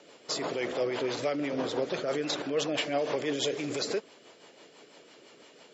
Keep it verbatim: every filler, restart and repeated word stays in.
projektowej to jest dwa miliony złotych, a więc można śmiało powiedzieć, że inwestycja